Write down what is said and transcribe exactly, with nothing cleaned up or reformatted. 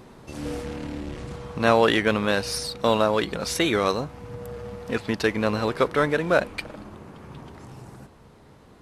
Now what you're gonna miss, oh now what you're gonna see rather, is me taking down the helicopter and getting back.